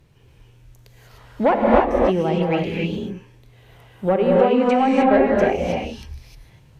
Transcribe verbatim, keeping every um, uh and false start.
What books do you like reading? What are you going to do on your birthday?